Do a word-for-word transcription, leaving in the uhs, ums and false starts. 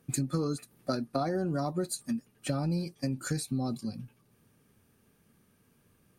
Composed by Byron Roberts and Johnny and Chris Maudling.